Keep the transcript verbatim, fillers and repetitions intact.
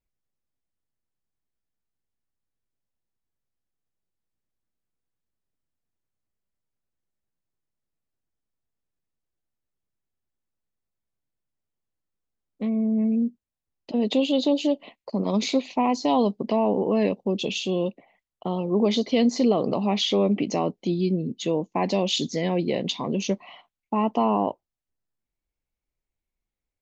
嗯，对，就是就是可能是发酵的不到位，或者是呃，如果是天气冷的话，室温比较低，你就发酵时间要延长，就是发到